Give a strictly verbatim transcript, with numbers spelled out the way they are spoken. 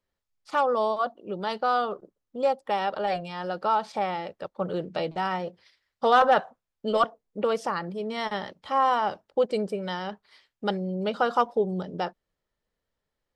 เช่ารถหรือไม่ก็เรียกแกร็บอะไรเงี้ยแล้วก็แชร์กับคนอื่นไปได้เพราะว่าแบบรถโดยสารที่เนี่ยถ้าพูดจริงๆนะมันไม่ค่อยครอบคลุมเหมือนแบบ